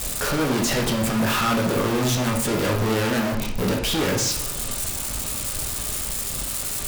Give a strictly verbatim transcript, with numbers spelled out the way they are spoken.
clearly taken from the heart of the original figure wherein it appears.